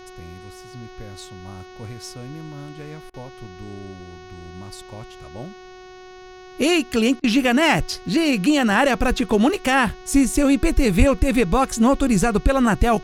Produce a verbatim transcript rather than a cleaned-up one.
Vocês me peçam uma correção e me mandem aí a foto do, do mascote, tá bom? Ei, cliente Giganet! Giguinha na área para te comunicar. Se seu I P T V ou T V Box não autorizado pela Anatel